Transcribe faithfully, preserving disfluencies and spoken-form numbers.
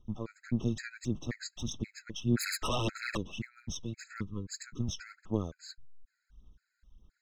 But conjunctive text-to-speech which use class of human speech movements to construct words.